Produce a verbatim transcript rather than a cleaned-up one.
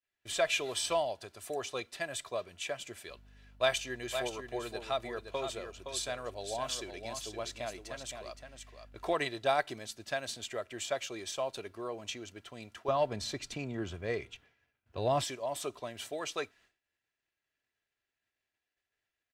Sexual assault at the Forest Lake Tennis Club in Chesterfield. Last year, News four reported that Javier Pozo was at the center of a lawsuit against the West County Tennis Club. According to documents, the tennis instructor sexually assaulted a girl when she was between twelve and sixteen years of age. The lawsuit also claims Forest Lake